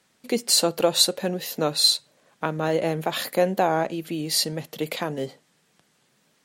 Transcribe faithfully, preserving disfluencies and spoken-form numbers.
guto dros y penwythnos, a mae e'n fachgen da i fi sy'n medru canu.